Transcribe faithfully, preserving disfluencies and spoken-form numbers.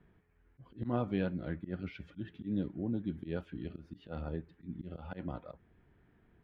Noch immer werden algerische Flüchtlinge ohne Gewähr für ihre Sicherheit in ihre Heimat abgewiesen.